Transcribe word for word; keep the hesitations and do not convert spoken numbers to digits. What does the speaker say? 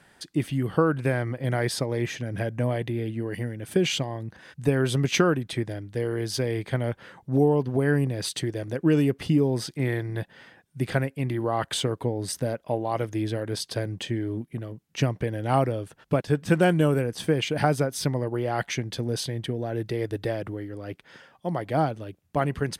If you heard them in isolation and had no idea you were hearing a Phish song, there's a maturity to them. There is a kind of world wariness to them that really appeals in the kind of indie rock circles that a lot of these artists tend to, you know, jump in and out of. But to, to then know that it's Phish, it has that similar reaction to listening to a lot of Day of the Dead, where you're like, oh my God, like Bonnie Prince